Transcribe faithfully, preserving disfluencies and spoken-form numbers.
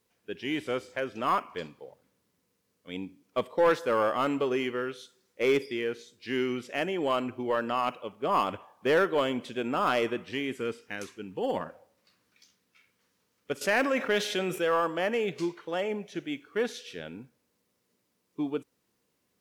that Jesus has not been born. I mean, of course, there are unbelievers, atheists, Jews, anyone who are not of God. They're going to deny that Jesus has been born. But sadly, Christians, there are many who claim to be Christian who would